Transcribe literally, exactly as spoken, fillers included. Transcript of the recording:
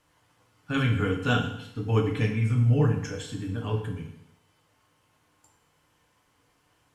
Having heard that, the boy became even more interested in alchemy.